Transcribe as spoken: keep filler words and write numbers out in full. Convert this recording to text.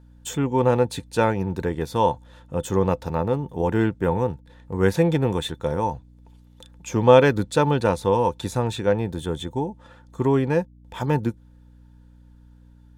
출근하는 직장인들에게서 주로 나타나는 월요일병은 왜 생기는 것일까요? 주말에 늦잠을 자서 기상시간이 늦어지고 그로 인해 밤에 늦